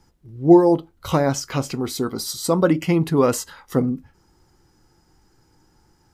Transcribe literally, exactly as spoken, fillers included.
world-class customer service. Somebody came to us from